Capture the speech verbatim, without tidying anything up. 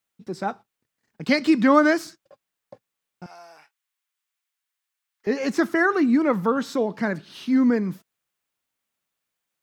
Keep this up. I can't keep doing this. Uh, it, it's a fairly universal kind of human